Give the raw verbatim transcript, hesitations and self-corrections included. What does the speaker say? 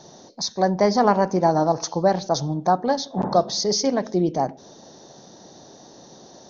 Es planteja la retirada dels coberts desmuntables un cop cessi l'activitat.